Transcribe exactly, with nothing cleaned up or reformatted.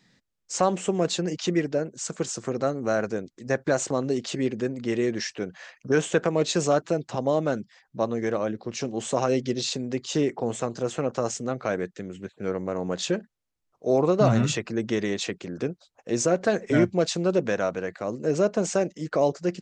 Samsun maçını iki birden sıfır sıfırdan verdin. Deplasmanda iki birdin, geriye düştün. Göztepe maçı zaten tamamen bana göre Ali Koç'un o sahaya girişindeki konsantrasyon hatasından kaybettiğimizi düşünüyorum ben o maçı. Orada Hı da aynı hı. şekilde geriye çekildin. E zaten Evet. Eyüp maçında da berabere kaldın. E zaten sen ilk altıdaki